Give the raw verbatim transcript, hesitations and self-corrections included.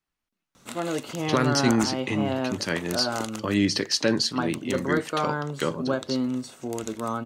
front of the camera, plantings I in have, containers um, are used extensively my, in rooftop arms, gardens. Weapons for the Grand